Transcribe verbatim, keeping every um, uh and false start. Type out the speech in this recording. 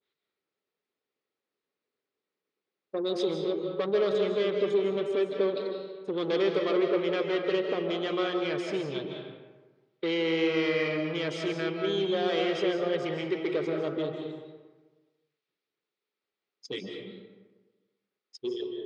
Cuando se cuando los accidentes es posible un efecto secundario de tomar vitamina B tres, también llamada niacina. Eh, niacinamida es el envejecimiento y picazón de la piel. Sí, sí.